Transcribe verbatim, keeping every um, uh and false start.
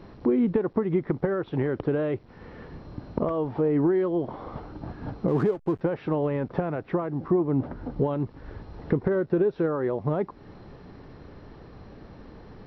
we did a pretty good comparison here today of a real a real professional antenna, tried and proven one, compared to this aerial. I